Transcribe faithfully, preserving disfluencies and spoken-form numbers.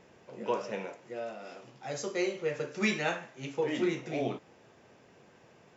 ya ya I also planning to have a twin ah if hopefully twin